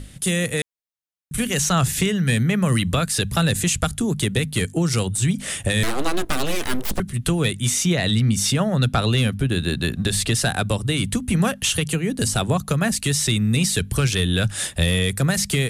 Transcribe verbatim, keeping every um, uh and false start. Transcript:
que... Euh Le plus récent film, Memory Box, prend l'affiche partout au Québec aujourd'hui. Euh, on en a parlé un petit peu plus tôt euh, ici à l'émission. On a parlé un peu de, de, de, de ce que ça abordait et tout. Puis moi, je serais curieux de savoir comment est-ce que c'est né ce projet-là. Euh, comment est-ce que